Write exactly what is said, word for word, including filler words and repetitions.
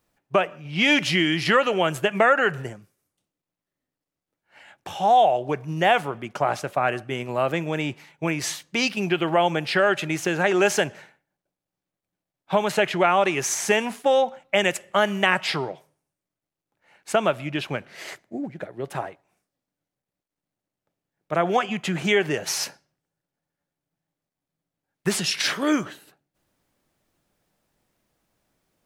But you Jews, you're the ones that murdered them. Paul would never be classified as being loving when he when he's speaking to the Roman church and he says, hey, listen, homosexuality is sinful and it's unnatural. Some of you just went, ooh, you got real tight. But I want you to hear this. This is truth.